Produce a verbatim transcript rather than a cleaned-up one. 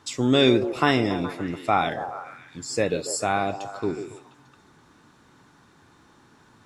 Let's remove the pan from the fire and set it aside to cool.